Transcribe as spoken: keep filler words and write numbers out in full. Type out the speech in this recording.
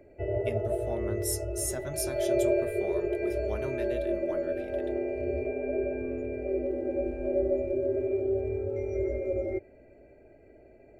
In performance, seven sections were performed, with one omitted and one repeated.